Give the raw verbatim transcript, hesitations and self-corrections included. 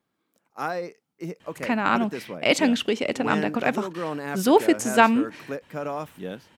keine Ahnung, Elterngespräche, Elternabend, da kommt einfach so viel zusammen.